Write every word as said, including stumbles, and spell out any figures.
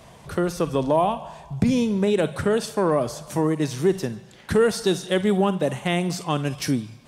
Curse of the law, being made a curse for us, for it is written, cursed is everyone that hangs on a tree.